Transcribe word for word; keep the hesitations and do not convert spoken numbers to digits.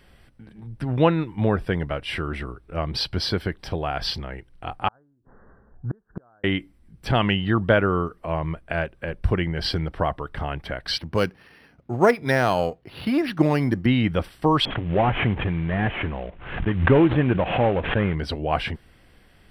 one more thing about Scherzer, um, specific to last night. Uh, I, this guy, Tommy, you're better um, at, at putting this in the proper context. But right now, he's going to be the first Washington National that goes into the Hall of Fame as a Washington